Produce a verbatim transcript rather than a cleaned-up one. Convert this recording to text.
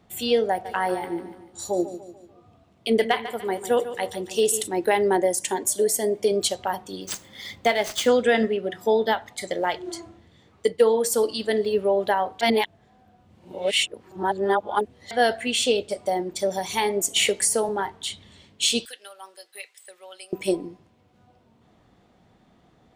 feel like I am home. In the back of my throat, I can taste my grandmother's translucent thin chapatis that as children we would hold up to the light. The dough so evenly rolled out. I never appreciated them till her hands shook so much she could no longer grip the rolling pin.